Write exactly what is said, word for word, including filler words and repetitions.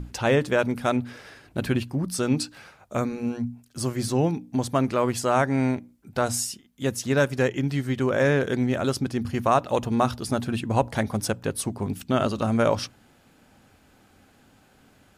geteilt werden kann, natürlich gut sind. Ähm, sowieso muss man, glaube ich, sagen, dass jetzt jeder wieder individuell irgendwie alles mit dem Privatauto macht, ist natürlich überhaupt kein Konzept der Zukunft, ne? Also da haben wir auch